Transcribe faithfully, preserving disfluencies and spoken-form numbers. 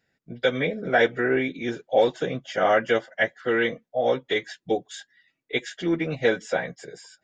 The main library is also in charge of acquiring all textbooks, excluding health sciences.